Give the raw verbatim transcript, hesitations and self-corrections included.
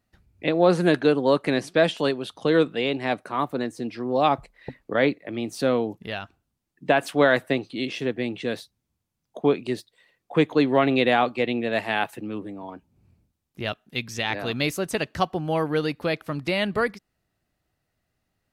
It wasn't a good look, and especially it was clear that they didn't have confidence in Drew Lock, right? I mean, so yeah, that's where I think it should have been just quick, just quickly running it out, getting to the half, and moving on. Yep, exactly. Yeah. Mace, let's hit a couple more really quick from Dan Burke.